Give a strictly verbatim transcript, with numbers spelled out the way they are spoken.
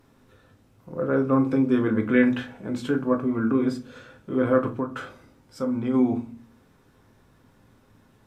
but I don't think they will be cleaned. Instead, what we will do is we will have to put some new